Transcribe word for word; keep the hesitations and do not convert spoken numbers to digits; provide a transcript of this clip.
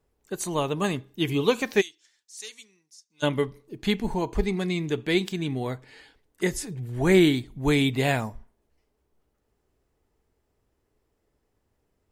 That's a lot of money. If you look at the savings number, people who are putting money in the bank anymore, it's way, way down.